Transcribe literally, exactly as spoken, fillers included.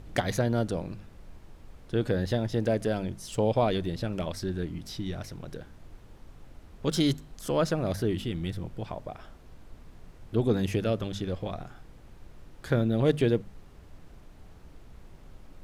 改善那种，就是可能像现在这样说话有点像老师的语气啊什么的。我其实说话像老师的语气也没什么不好吧，如果能学到东西的话，可能会觉得